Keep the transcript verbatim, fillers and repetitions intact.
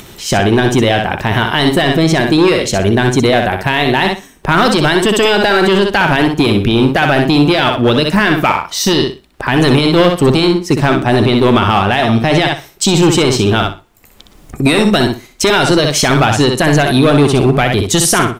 小铃铛记得要打开哈，按赞、分享、订阅，小铃铛记得要打开。来，盘后解盘最重要当然就是大盘点评、大盘定调。我的看法是盘整偏多，昨天是看盘整偏多嘛哈。来，我们看一下技术线型哈，原本姜老师的想法是站上一万六千五百点之上